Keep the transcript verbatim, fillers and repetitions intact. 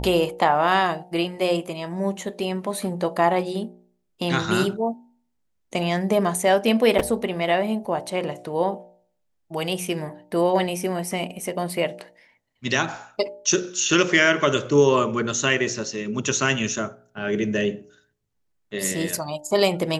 que estaba Green Day, tenía mucho tiempo sin tocar allí en Ajá. vivo, tenían demasiado tiempo y era su primera vez en Coachella, estuvo buenísimo, estuvo buenísimo ese, ese concierto. Mirá, Pero- yo, yo lo fui a ver cuando estuvo en Buenos Aires hace muchos años ya, a Green Day. Sí, Eh, son excelentes, me